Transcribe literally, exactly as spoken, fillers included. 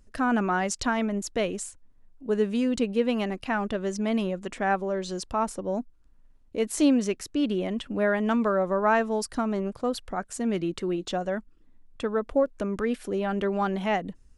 economize time and space, with a view to giving an account of as many of the travelers as possible, it seems expedient, where a number of arrivals come in close proximity to each other, to report them briefly under one head,